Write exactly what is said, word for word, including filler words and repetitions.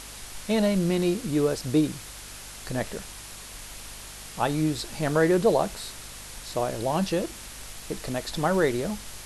and a mini U S B connector. I use Ham Radio Deluxe, so I launch it, it connects to my radio,